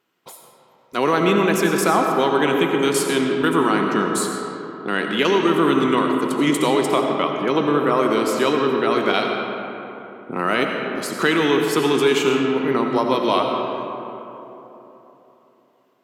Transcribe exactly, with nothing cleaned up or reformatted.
Now, what do I mean when I say the South? Well, we're going to think of this in river rhyme terms. All right, the Yellow River in the north, that's what we used to always talk about. The Yellow River Valley this, the Yellow River Valley that. All right, it's the cradle of civilization, you know, blah, blah, blah.